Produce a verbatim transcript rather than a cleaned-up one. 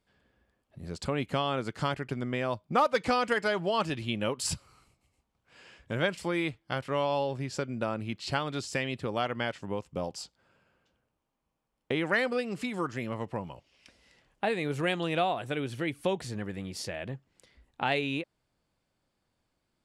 And he says, Tony Khan is a contract in the mail. Not the contract I wanted, he notes. And eventually, after all he's said and done, he challenges Sami to a ladder match for both belts. A rambling fever dream of a promo. I didn't think it was rambling at all. I thought it was very focused in everything he said. I